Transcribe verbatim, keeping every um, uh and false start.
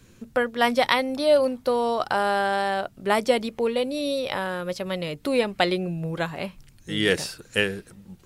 perbelanjaan dia untuk uh, belajar di Poland ni uh, macam mana? Itu yang paling murah eh? Yes. Eh,